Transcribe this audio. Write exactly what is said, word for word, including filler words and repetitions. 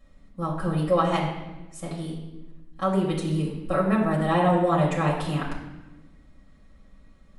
"Well, Cody, go ahead," said he. "I'll leave it to you, but remember that I don't want a dry camp."